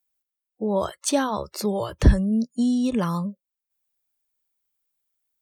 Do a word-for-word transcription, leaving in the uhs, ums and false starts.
我叫佐藤一郎。